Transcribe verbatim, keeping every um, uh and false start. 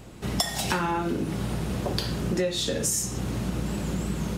um, dishes.